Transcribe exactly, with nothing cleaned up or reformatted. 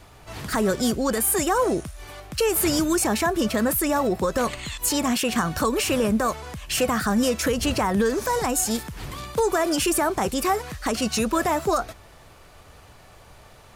还有义乌的四一五。这次义乌小商品城的四一五活动，七大市场同时联动，十大行业垂直展轮番来袭。不管你是想摆地摊还是直播带货，